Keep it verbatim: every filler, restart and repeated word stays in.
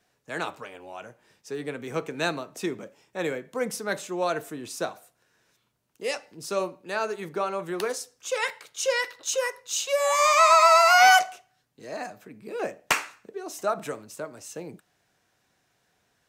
They're not bringing water, so you're going to be hooking them up too. But anyway, bring some extra water for yourself. Yep, and so now that you've gone over your list, check, check, check, check. Yeah, pretty good. Maybe I'll stop drumming and start my singing.